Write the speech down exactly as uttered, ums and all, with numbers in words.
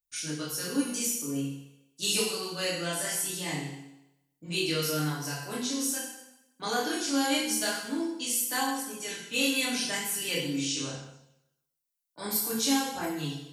Нужно поцелуй в дисплей. Ее голубые глаза сияли. Видеозвонок закончился. Молодой человек вздохнул и стал с нетерпением ждать следующего. Он скучал по ней.